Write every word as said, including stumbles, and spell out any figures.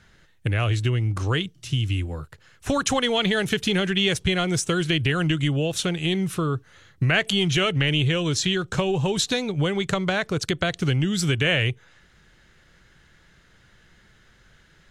And now he's doing great T V work. four twenty-one here on fifteen hundred E S P N on this Thursday. Darren Doogie Wolfson in for Mackie and Judd. Manny Hill is here co-hosting. When we come back, let's get back to the news of the day.